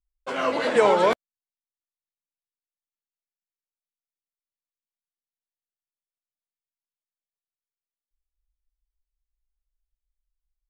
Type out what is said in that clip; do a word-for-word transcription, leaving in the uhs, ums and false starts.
Window.